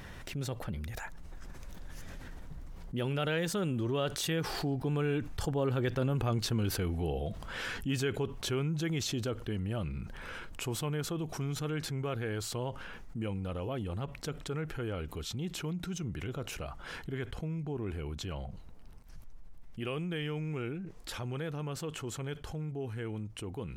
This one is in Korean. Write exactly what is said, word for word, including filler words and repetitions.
김석환입니다. 명나라에선 누르하치의 후금을 토벌하겠다는 방침을 세우고 이제 곧 전쟁이 시작되면 조선에서도 군사를 증발해서 명나라와 연합작전을 펴야 할 것이니 전투 준비를 갖추라, 이렇게 통보를 해오지요. 이런 내용을 자문에 담아서 조선에 통보해온 쪽은